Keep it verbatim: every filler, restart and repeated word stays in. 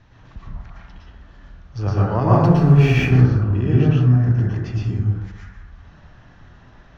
Захватывающие зарубежные детективы.